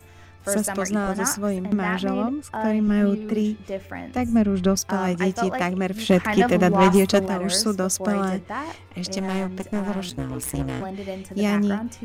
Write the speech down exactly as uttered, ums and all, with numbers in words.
sa spoznala so svojím manželom, s ktorým majú tri takmer už dospelé deti, takmer všetky, teda dve dievčatá už sú dospelé, ešte majú pätnásťročného syna. Jani